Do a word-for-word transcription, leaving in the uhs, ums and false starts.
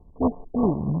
fifteen